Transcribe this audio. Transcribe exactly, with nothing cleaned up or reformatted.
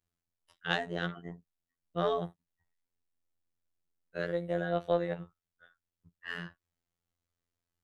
عادي عامل اه الرجالة فاضية.